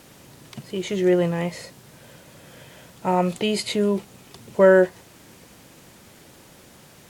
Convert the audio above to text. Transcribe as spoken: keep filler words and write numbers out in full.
See, she's really nice. Um, these two were